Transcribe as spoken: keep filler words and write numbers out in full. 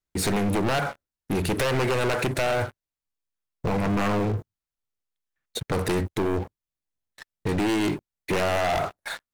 di Senin Jumat ya kita yang megang anak kita, mau nggak mau seperti itu. Jadi ya